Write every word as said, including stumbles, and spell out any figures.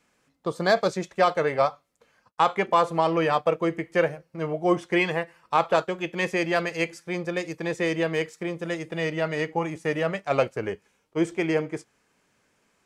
तो snap assist क्या करेगा, आपके पास मान लो यहाँ पर कोई पिक्चर है, वो कोई स्क्रीन है, आप चाहते हो कि इतने से एरिया में एक स्क्रीन चले, इतने से एरिया में एक स्क्रीन चले, इतने एरिया में एक और इस एरिया में अलग चले, तो इसके लिए हम किस